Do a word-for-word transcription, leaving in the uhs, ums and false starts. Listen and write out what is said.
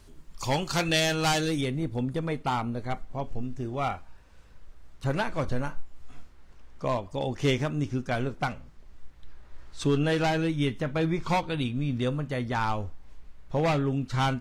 ของคะแนนรายละเอียดนี่ผมจะไม่ตามนะครับเพราะผมถือว่าชนะก็ชนะก็ก็โอเคครับนี่คือการเลือกตั้งส่วนในรายละเอียดจะไปวิเคราะห์กันอีกนี่เดี๋ยวมันจะยาวเพราะว่าลุงชาญ